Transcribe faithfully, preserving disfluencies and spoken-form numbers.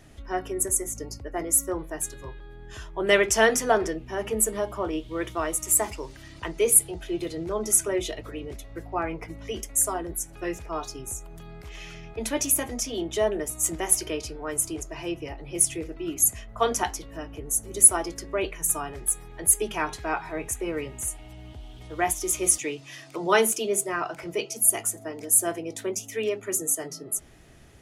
Perkins' assistant at the Venice Film Festival. On their return to London, Perkins and her colleague were advised to settle, and this included a non-disclosure agreement requiring complete silence of both parties. In twenty seventeen, journalists investigating Weinstein's behaviour and history of abuse contacted Perkins, who decided to break her silence and speak out about her experience. The rest is history, and Weinstein is now a convicted sex offender serving a twenty-three-year prison sentence